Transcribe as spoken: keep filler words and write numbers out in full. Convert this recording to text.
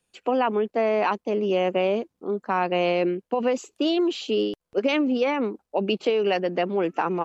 Participăm la multe ateliere în care povestim și reînviem obiceiurile de demult. Am